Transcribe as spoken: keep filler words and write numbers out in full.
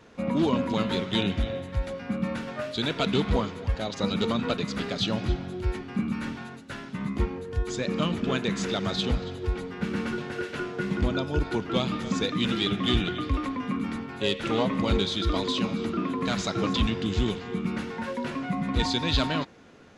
ou un point virgule. Ce n'est pas deux points, car ça ne demande pas d'explication. C'est un point d'exclamation. Mon amour pour toi, c'est une virgule. Et trois points de suspension, car ça continue toujours. Et ce n'est jamais un